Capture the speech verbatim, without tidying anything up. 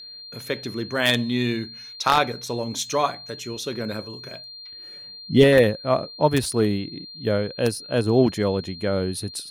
effectively brand new targets along strike that you're also going to have a look at. Yeah, uh, obviously, you know, as as all geology goes, it's